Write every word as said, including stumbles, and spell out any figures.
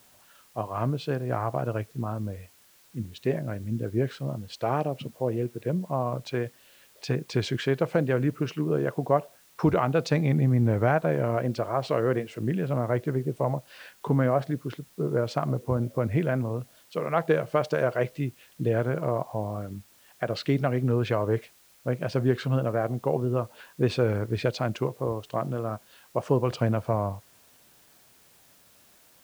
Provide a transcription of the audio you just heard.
at rammesætte. Jeg arbejder rigtig meget med investeringer i mindre virksomheder, med startups og prøve at hjælpe dem og til, til, til succes. Der fandt jeg jo lige pludselig ud af, at jeg kunne godt putte andre ting ind i min hverdag og interesser og øvrigt ens familie, som er rigtig vigtigt for mig, kunne man jo også lige pludselig være sammen med på en, på en helt anden måde. Så det var nok der først, da jeg rigtig lærte, og, og, at der skete nok ikke noget, hvis jeg var væk. Ikke? Altså virksomheden og verden går videre, hvis, øh, hvis jeg tager en tur på stranden eller var fodboldtræner for